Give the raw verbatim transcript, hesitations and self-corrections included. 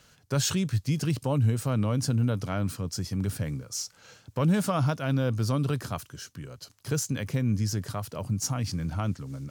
Das schrieb Dietrich Bonhoeffer neunzehnhundertdreiundvierzig im Gefängnis. Bonhoeffer hat eine besondere Kraft gespürt. Christen erkennen diese Kraft auch in Zeichen, in Handlungen.